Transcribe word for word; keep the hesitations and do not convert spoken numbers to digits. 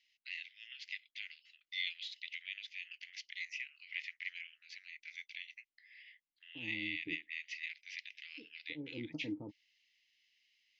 Hay algunos que, claro, digamos que yo menos que no tengo experiencia, ofrecen primero unas semanitas de training, como de, Ah, de, sí. de enseñarte a hacer el trabajo, más bien, El, mejor el, dicho. el